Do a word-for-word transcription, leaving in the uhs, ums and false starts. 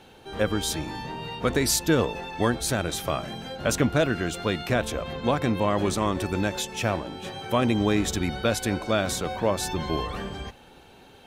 ever seen. But they still weren't satisfied. As competitors played catch-up, Lochinvar was on to the next challenge, finding ways to be best in class across the board.